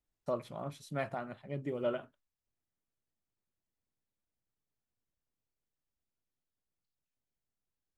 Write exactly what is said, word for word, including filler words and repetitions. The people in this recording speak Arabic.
حصلش، معرفش سمعت عن الحاجات دي ولا لا.